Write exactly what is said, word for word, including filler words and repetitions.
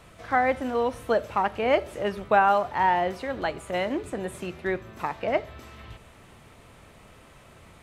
Cards in the little slip pockets, as well as your license in the see-through pocket.